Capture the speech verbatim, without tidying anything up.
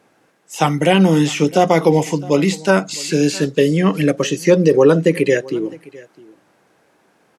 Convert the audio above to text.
Zambrano en su etapa como futbolista se desempeñó en la posición de volante creativo.